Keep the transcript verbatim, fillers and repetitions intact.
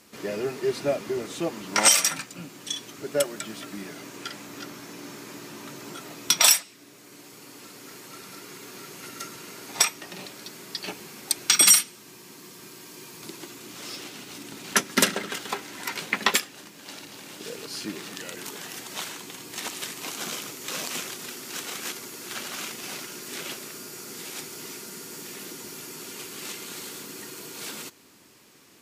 Yeah, it's not doing something's wrong, but that would just be a yeah, let's see what we got here.